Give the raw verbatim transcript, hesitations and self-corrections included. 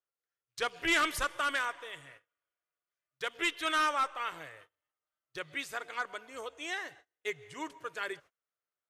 जब भी हम सत्ता में आते हैं, जब भी चुनाव आता है, जब भी सरकार बननी होती है, एक झूठ प्रचारित